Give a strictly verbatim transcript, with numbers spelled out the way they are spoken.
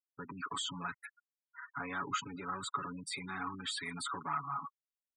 Vedí jich osm let a já už nedělal skoro nic jiného, než se jen schovával.